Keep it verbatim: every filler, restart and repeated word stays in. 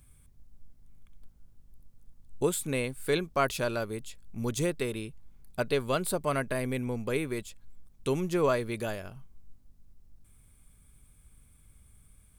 ਉਸ ਨੇ ਫਿਲਮ ਪਾਠਸ਼ਾਲਾ ਵਿੱਚ 'ਮੁਝੇ ਤੇਰੀ' ਅਤੇ 'ones upon A time in Mumbai' ਵਿੱਚ 'ਤੁਮ ਜੋ ਆਏ' ਵੀ ਗਾਇਆ।